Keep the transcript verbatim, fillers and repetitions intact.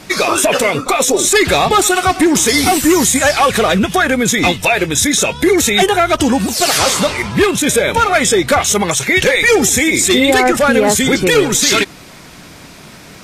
Siga sa trangkaso. Siga, basta naka Pure C. Ang Pure C ay alkaline na vitamin C. Ang vitamin C sa Pure C ay nakakatulong magpalakas ng immune system para maisay ka sa mga sakit. Hey, Pure C. Take your vitamin C with Pure C.